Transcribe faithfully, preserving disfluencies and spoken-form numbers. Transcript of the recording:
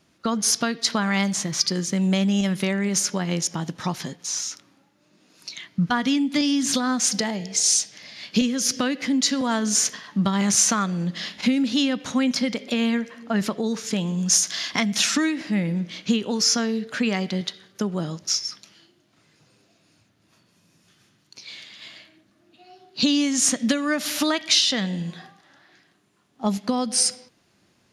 God spoke to our ancestors in many and various ways by the prophets. But in these last days, he has spoken to us by a Son, whom he appointed heir over all things, and through whom he also created the worlds. He is the reflection of God's